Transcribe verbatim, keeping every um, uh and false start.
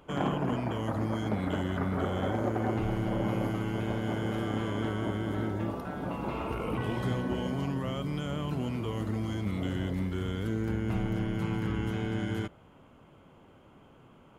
One dark and windy night. An old cowboy went riding out one dark and windy day.